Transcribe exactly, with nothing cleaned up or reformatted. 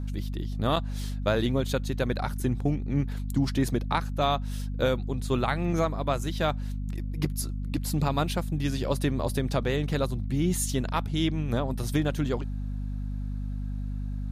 wichtig, ne? Weil Ingolstadt steht da mit achtzehn Punkten, du stehst mit acht da ähm, und so langsam aber sicher gibt's gibt's ein paar Mannschaften, die sich aus dem aus dem Tabellenkeller so ein bisschen abheben, ne? Und das will natürlich auch